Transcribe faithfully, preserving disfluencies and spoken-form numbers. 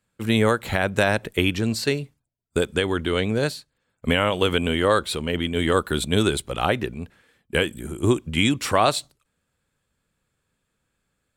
If New York had that agency that they were doing this, I mean, I don't live in New York, so maybe New Yorkers knew this, but I didn't. Do you trust